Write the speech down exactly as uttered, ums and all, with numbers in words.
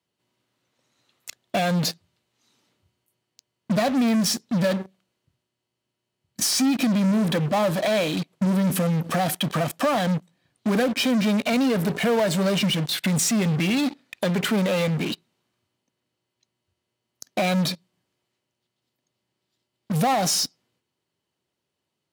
And that means that C can be moved above A, moving from pref to pref prime, without changing any of the pairwise relationships between C and B and between A and B. And thus,